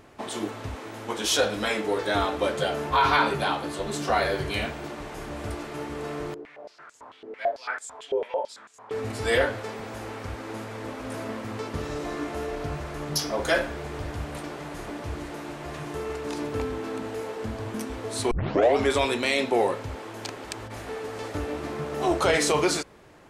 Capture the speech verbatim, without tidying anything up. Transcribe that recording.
to with the shutting the main board down, but uh, I highly doubt it. So let's try it again. It's there. Okay. So volume is on the main board. Okay, so this is